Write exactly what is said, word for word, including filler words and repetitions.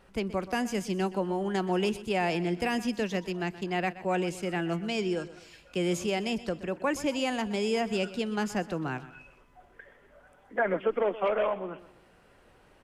esta importancia, sino como una molestia en el tránsito. Ya te imaginarás cuáles eran los medios que decían esto, pero ¿cuáles serían las medidas de aquí en más a tomar? Mira, nosotros ahora vamos a